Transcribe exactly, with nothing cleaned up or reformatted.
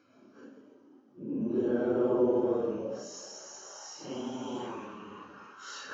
No one seems